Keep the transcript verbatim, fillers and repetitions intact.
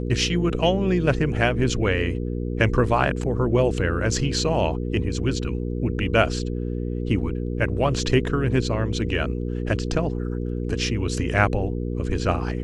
if she would only let him have his way and provide for her welfare as he saw, in his wisdom, would be best, he would at once take her in his arms again and tell her that she was the apple of his eye.